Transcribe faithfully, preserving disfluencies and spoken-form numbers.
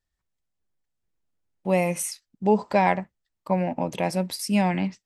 Puedes buscar como otras opciones